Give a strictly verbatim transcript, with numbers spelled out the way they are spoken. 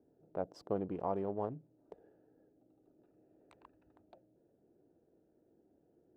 That's going to be audio one.